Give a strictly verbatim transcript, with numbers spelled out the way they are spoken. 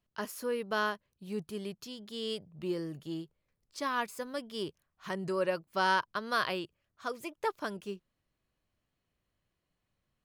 ꯑꯁꯣꯏꯕ ꯌꯨꯇꯤꯂꯤꯇꯤꯒꯤ ꯕꯤꯜꯒꯤ ꯆꯥꯔꯖ ꯑꯃꯒꯤ ꯍꯟꯗꯣꯔꯛꯄ ꯑꯃ ꯑꯩ ꯍꯧꯖꯤꯛꯇ ꯐꯪꯈꯤ꯫